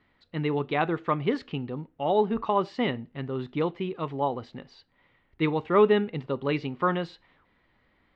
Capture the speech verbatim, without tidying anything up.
and they will gather from his kingdom all who cause sin and those guilty of lawlessness. They will throw them into the blazing furnace,